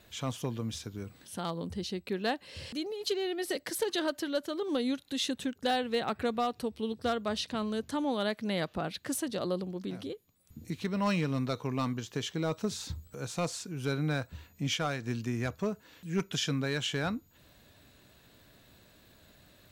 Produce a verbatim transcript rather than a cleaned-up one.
şanslı olduğumu hissediyorum. Sağ olun, teşekkürler. Dinleyicilerimize kısaca hatırlatalım mı? Yurt Dışı Türkler ve Akraba Topluluklar Başkanlığı tam olarak ne yapar? Kısaca alalım bu bilgiyi. Evet. iki bin on yılında kurulan bir teşkilatız. Esas üzerine inşa edildiği yapı yurt dışında yaşayan